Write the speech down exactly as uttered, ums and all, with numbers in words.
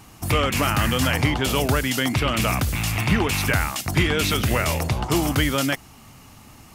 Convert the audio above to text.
Third round and the heat has already been turned up. Hewitt's down. Pierce as well. Who'll be the next?